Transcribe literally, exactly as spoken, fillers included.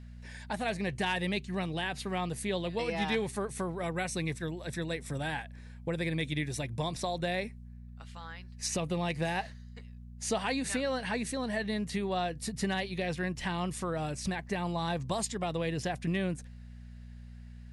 I thought I was going to die. They make you run laps around the field. Like, what would yeah. you do for for uh, wrestling if you're if you're late for that? What are they going to make you do? Just like bumps all day? A fine. Something like that. So how you no. feeling? How you feeling heading into uh, t- tonight? You guys are in town for uh, SmackDown Live. Buster, by the way, this afternoon's